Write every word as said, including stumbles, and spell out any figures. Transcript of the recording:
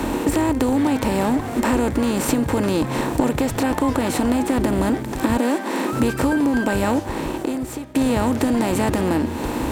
जादु मायथाइयाव भारतनि सिम्फनी अर्केस्ट्राखौ गायसननाय जादोंमोन आरो बेखौ मुम्बाइआव एन सि पि आव दोननाय जादोंमोन।